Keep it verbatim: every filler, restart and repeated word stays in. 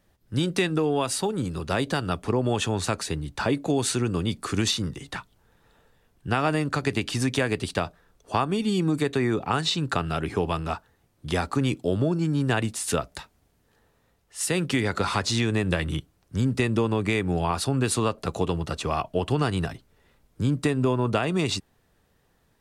任天堂はソニーの大胆なプロモーション作戦に対抗するのに苦しんでいた。長年かけて築き上げてきたファミリー向けという安心感のある評判が逆に重荷になりつつあった。せんきゅうひゃくはちじゅうねんだいに任天堂のゲームを遊んで育った子供たちは大人になり、任天堂の代名詞